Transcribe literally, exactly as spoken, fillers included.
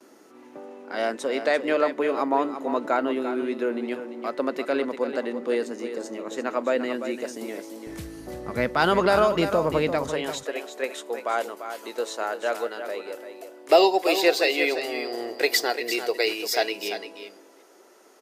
Ayan, so i-type nyo lang po yung amount kung magkano yung i-withdraw ninyo. Automatically mapunta din po yan sa Gcash nyo kasi nakabay na yung Gcash ninyo. Okay, paano maglaro? Dito papakita ko sa inyo tricks tricks kung paano dito sa Dragon and Tiger. Bago ko po i-share sa inyo yung tricks natin dito kay Sunny Game.